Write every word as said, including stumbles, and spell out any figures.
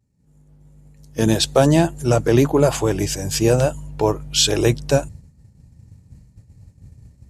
En España, la película fue licenciada por Selecta.